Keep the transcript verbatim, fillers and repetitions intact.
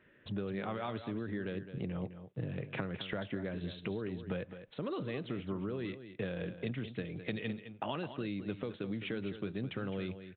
Responsibility. Obviously, we're here to, you know, uh, kind of extract your guys' stories, but some of those answers were really uh, interesting. And, and, and honestly, the folks that we've shared this with internally,